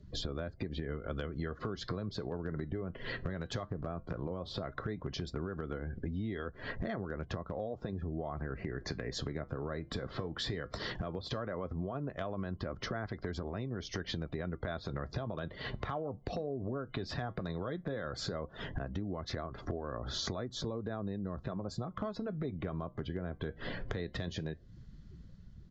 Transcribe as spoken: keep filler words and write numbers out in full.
So that gives you uh, the, your first glimpse at what we're going to be doing. We're going to talk about the Loyalsock Creek, which is the river of the, the year, and we're going to talk all things water here today. So we got the right uh, folks here. Uh, we'll start out with one element of traffic. There's a lane restriction at the underpass in Northumberland. Power pole work is happening right there, so uh, do watch out for a slight slowdown in Northumberland. It's not causing a big gum up, but you're going to have to pay attention. It